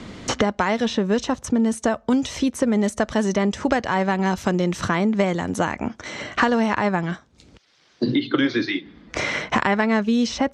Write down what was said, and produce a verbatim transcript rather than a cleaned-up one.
Der bayerische Wirtschaftsminister und Vizeministerpräsident Hubert Aiwanger von den Freien Wählern sagen. Hallo, Herr Aiwanger. Ich grüße Sie. Herr Aiwanger, wie schätzen